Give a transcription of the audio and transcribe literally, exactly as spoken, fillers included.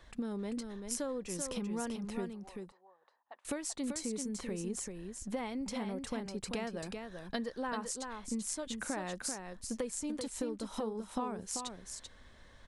moment, moment soldiers, soldiers came running, came through, running through the wood. First in First twos and threes, threes then ten then or twenty, ten or twenty together, together, and at last, and at last in such in crowds, crowds that they seemed that to fill the whole forest. forest.